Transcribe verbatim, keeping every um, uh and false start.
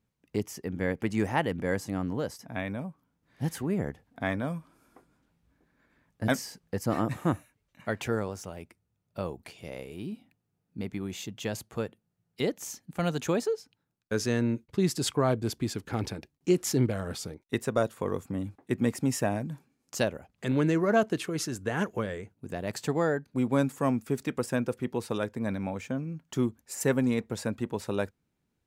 It's embarrassing. But you had embarrassing on the list. I know. That's weird. I know. That's, it's uh, huh. Arturo was like, okay, maybe we should just put it's in front of the choices? As in, please describe this piece of content. It's embarrassing. It's a bad photo of me. It makes me sad. et cetera. And when they wrote out the choices that way, with that extra word, we went from fifty percent of people selecting an emotion to seventy-eight percent people select